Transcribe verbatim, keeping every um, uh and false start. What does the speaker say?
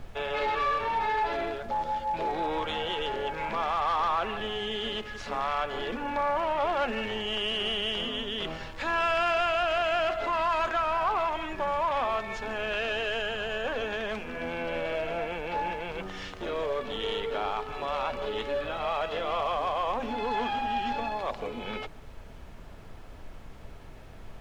물이 멀리 산이 멀리 해바람 번생 여기가 마닐라냐 여기가 홍